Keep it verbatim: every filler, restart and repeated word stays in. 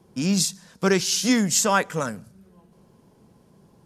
is but a huge cyclone.